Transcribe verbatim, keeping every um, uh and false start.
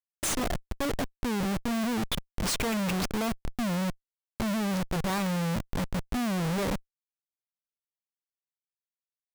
set out a field in which the strangers left him to use the value of the field with.